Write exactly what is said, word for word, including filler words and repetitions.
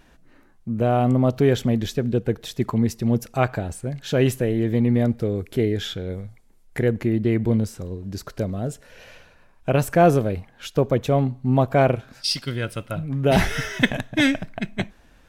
Dar numai tu ești mai deștept de atât, știi cum îi stimuți acasă și aici e evenimentul cheie și cred că e o idee bună să-l discutăm azi. Рассказывай, что почем, Макар... Și cu viața ta. Da.